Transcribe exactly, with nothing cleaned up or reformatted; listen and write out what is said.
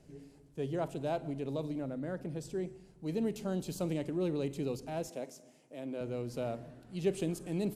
The year after that, we did a lovely unit on American history. We then returned to something I could really relate to, those Aztecs and uh, those uh, Egyptians. And then